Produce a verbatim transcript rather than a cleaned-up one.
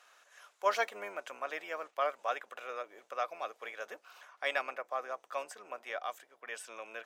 போஷாக்கின்மை மற்றும் மலேரியாவால் பலர் பாதிக்கப்பட்டிருப்பதாகவும் அது கூறுகிறது. ஐநா மன்ற பாதுகாப்பு கவுன்சில், மத்திய ஆப்பிரிக்க குடியரசு